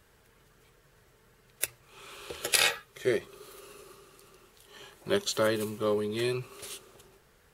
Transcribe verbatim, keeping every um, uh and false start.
Okay, next item going in